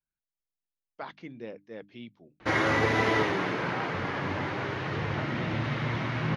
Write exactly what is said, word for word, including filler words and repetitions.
backing their their people.